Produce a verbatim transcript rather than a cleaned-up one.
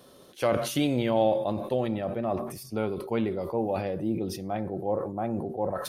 Jorginho Antonia penaltist löödud kolliga Go Ahead Eaglesi mängu, kor- mängu korraks